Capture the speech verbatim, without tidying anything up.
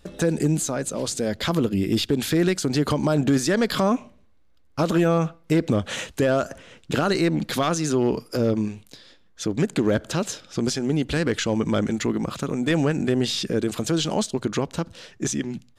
Ten Insights aus der Kavallerie. Ich bin Felix und hier kommt mein Deuxième Écran, Adrien Ebner, der gerade eben quasi so, ähm, so mitgerappt hat, so ein bisschen Mini-Playback-Show mit meinem Intro gemacht hat. Und in dem Moment, in dem ich äh, den französischen Ausdruck gedroppt habe, ist ihm